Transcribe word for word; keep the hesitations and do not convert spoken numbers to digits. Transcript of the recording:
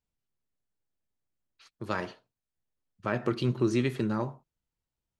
Vai, vai, porque inclusive final.